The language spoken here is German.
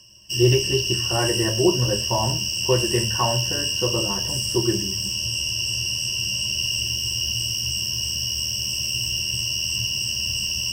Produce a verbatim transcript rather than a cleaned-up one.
Lediglich die Frage der Bodenreform wurde dem Council zur Beratung zugewiesen.